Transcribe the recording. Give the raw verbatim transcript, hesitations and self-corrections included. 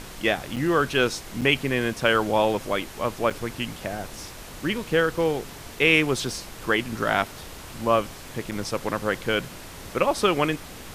Yeah, you are just making an entire wall of light of life-linking cats. Regal Caracal, A, was just great in draft. Loved picking this up whenever I could. But also, when it,